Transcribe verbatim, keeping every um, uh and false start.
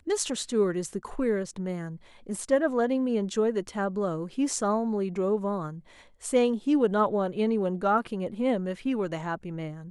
Mister Stewart is the queerest man. Instead of letting me enjoy the tableau, he solemnly drove on, saying he would not want anyone gawking at him if he were the happy man.